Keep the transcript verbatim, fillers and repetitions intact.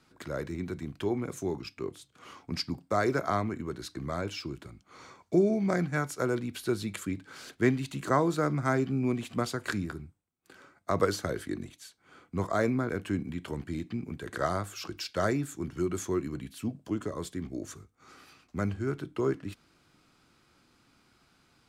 Kleide hinter dem Turm hervorgestürzt und schlug beide Arme über des Gemahls Schultern. »O, mein herzallerliebster Siegfried, wenn dich die grausamen Heiden nur nicht massakrieren!« Aber es half ihr nichts. Noch einmal ertönten die Trompeten, und der Graf schritt steif und würdevoll über die Zugbrücke aus dem Hofe. Man hörte deutlich